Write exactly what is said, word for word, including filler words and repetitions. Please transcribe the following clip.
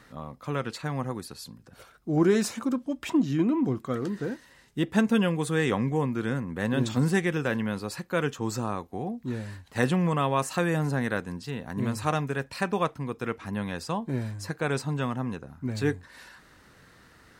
어, 컬러를 차용을 하고 있었습니다. 올해의 색으로 뽑힌 이유는 뭘까요? 근데 이 팬톤 연구소의 연구원들은 매년 예. 전 세계를 다니면서 색깔을 조사하고 예. 대중문화와 사회 현상이라든지 아니면 예. 사람들의 태도 같은 것들을 반영해서 예. 색깔을 선정을 합니다. 네. 즉